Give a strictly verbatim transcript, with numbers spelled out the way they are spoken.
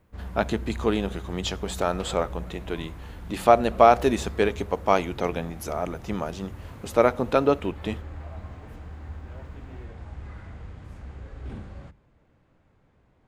Anche il piccolino che comincia quest'anno sarà contento di, di farne parte e di sapere che papà aiuta a organizzarla, ti immagini? Lo sta raccontando a tutti?